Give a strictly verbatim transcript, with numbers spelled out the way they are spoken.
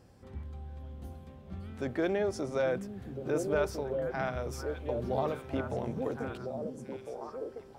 The good news is that this vessel has a lot of people on board.